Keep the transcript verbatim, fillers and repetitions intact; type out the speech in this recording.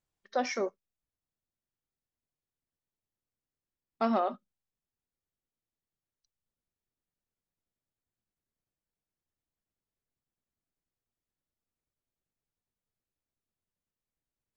que tu achou? Aham.